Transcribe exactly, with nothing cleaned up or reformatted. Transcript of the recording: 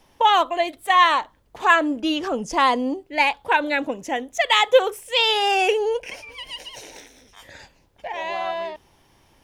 บอกเลยจ้ะความดีของฉันและความงามของฉันชนะทุกสิ่งแต่